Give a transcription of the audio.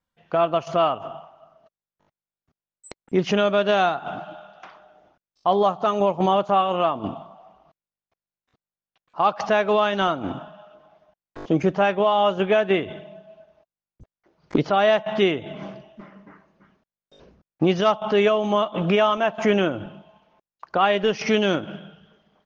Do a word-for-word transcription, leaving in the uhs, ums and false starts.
Qardaşlar, ilk növbədə Allahdan qorxmağı çağırıram. Haqq təqva ilə. Çünki təqva azüqədir, itayətdir, nicatdır, qiyamət günü, qayıdış günü.